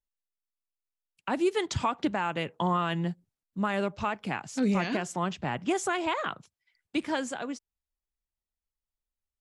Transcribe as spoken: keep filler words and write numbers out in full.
I've even talked about it on my other podcast, oh, yeah? Podcast Launchpad. Yes, I have. Because I was